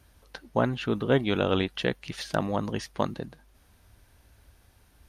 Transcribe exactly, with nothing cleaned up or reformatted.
One should regularly check if someone responded.